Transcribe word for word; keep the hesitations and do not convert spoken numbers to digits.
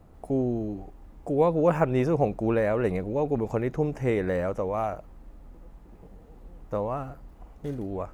กูกูว่ากูก็ทำดีสุดของกูแล้วอะไรเงี้ยกูว่ากูเป็นคนที่ทุ่มเทแล้วแต่ว่าแต่ว่าไม่รู้อะ